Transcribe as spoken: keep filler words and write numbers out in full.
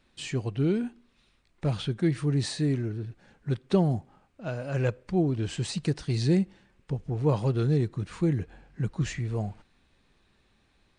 sur deux, parce qu'il faut laisser le, le temps à, à la peau de se cicatriser pour pouvoir redonner les coups de fouet le, le coup suivant.